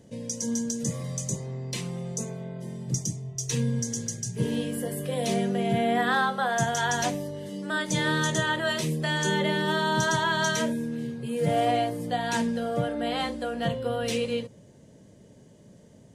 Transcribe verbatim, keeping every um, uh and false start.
Dices que me amas, mañana no estarás, y de esta tormenta un arco iris